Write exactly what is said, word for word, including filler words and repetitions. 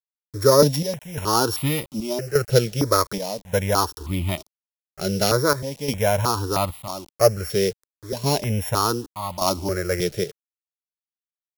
Georgia کی غار سے نیانڈرتھل کی باقیات دریافت ہوئی ہیں۔ اندازہ ہے کہ گیارہ ہزار سال قبل سے یہاں انسان آباد ہونے لگے تھے۔